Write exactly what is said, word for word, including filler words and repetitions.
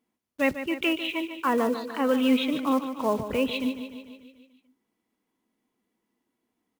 Reputation allows evolution of cooperation.